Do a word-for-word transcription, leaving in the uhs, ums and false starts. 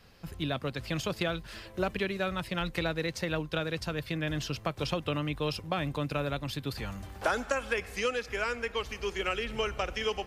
y la protección social, la prioridad nacional que la derecha y la ultraderecha defienden en sus pactos autonómicos va en contra de la Constitución. Tantas lecciones que dan de constitucionalismo el Partido Popular.